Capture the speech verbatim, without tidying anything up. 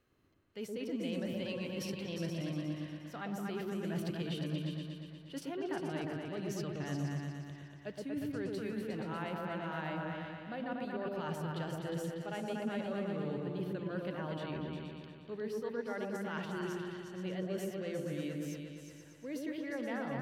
They say to name a thing is to tame a thing, so I'm safe from domestication. Just hand me that mic while you still can. A tooth for a tooth, an eye for an eye. Might not be your class of justice, but I make my own rule beneath the murk and algae. Over silver darting slashes and the endless sway of reeds. Where's your hero now?